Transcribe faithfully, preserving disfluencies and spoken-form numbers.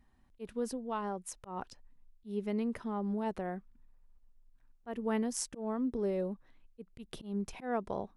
It was a wild spot, even in calm weather. But when a storm blew, it became terrible,